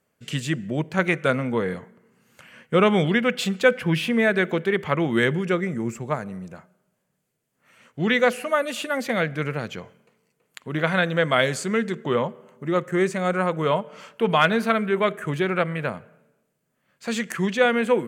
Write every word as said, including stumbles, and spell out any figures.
지키지 못하겠다는 거예요. 여러분, 우리도 진짜 조심해야 될 것들이 바로 외부적인 요소가 아닙니다. 우리가 수많은 신앙생활들을 하죠. 우리가 하나님의 말씀을 듣고요, 우리가 교회 생활을 하고요, 또 많은 사람들과 교제를 합니다. 사실 교제하면서